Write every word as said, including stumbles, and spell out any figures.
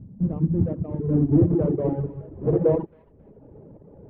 काम पे जाता हूँ, घूम जाता हूँ, मेरे